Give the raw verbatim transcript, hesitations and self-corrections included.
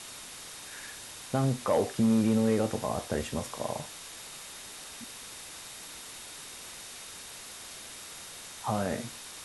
なんかお気に入りの映画とかあったりしますか？はい。